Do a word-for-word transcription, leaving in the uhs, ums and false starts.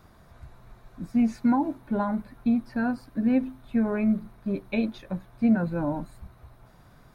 These small plant-eaters lived during the age of dinosaurs.